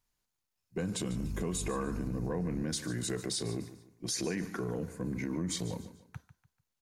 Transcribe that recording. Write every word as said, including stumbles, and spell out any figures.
Benton co-starred in the Roman Mysteries episode "The Slave Girl from Jerusalem".